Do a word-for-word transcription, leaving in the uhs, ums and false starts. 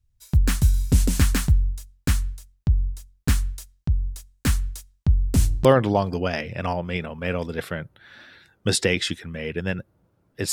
Learned along the way and all, you know, made all the different mistakes you can make. And then